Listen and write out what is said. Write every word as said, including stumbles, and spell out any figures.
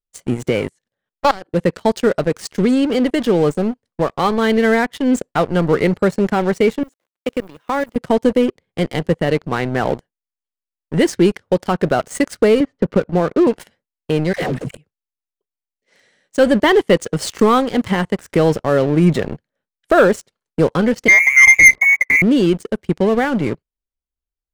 these days. But with a culture of extreme individualism, where online interactions outnumber in-person conversations, it can be hard to cultivate an empathetic mind meld. This week, we'll talk about six ways to put more oomph in your empathy. So the benefits of strong empathic skills are a legion. First, you'll understand the needs of people around you.